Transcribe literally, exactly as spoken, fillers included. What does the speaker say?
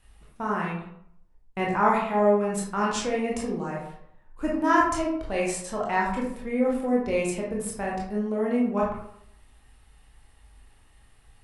Fine. And our heroine's entree into life could not take place till after three or four days had been spent in learning what